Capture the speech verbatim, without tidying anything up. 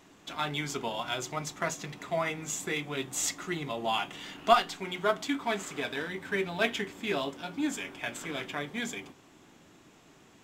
unusable, as once pressed into coins they would scream a lot. But when you rub two coins together, you create an electric field of music, hence the electronic music.